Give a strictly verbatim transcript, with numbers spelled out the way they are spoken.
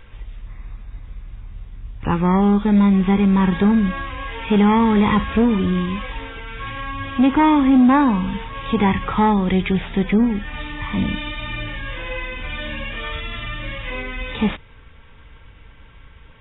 رواق منظر مردم هلال ابرویی، نگاه ما که در کار جستجو هنوز.